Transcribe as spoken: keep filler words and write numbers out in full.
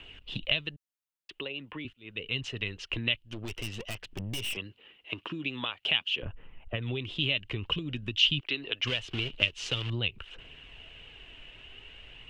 He evidently explained briefly the incidents connected with his expedition, including my capture, and when he had concluded, the chieftain addressed me at some length.